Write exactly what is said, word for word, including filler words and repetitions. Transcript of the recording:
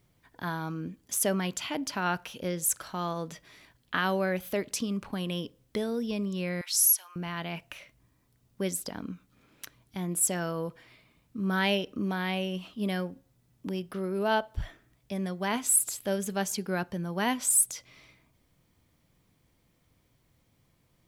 Um, so my TED Talk is called Our thirteen point eight billion Year Somatic Wisdom. And so my, my, you know, we grew up in the West, those of us who grew up in the West,